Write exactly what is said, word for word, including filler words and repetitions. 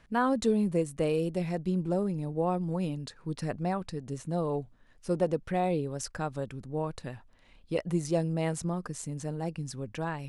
Now during this day there had been blowing a warm wind which had melted the snow, so that the prairie was covered with water, yet this young man's moccasins and leggings were dry.